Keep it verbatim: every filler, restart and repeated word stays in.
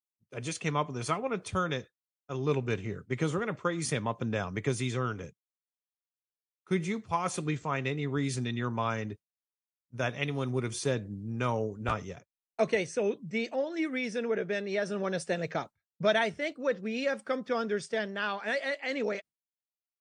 I just came up with this. I want to turn it a little bit here because we're going to praise him up and down because he's earned it. Could you possibly find any reason in your mind that anyone would have said, no, not yet? Okay, so the only reason would have been he hasn't won a Stanley Cup. But I think what we have come to understand now, anyway,